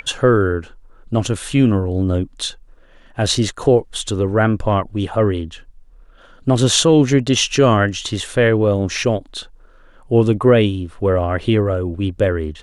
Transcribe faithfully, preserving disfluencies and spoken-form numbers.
was heard, not a funeral note. As his corpse to the rampart we hurried. Not a soldier discharged his farewell shot, or the grave where our hero we buried.